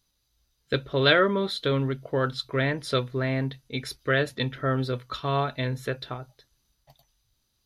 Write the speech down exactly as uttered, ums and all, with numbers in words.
The Palermo stone records grants of land expressed in terms of "ka" and "setat".